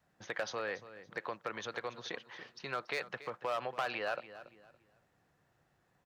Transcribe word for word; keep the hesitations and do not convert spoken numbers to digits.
en este caso de, de, de permisos de conducir, sino que después podamos validar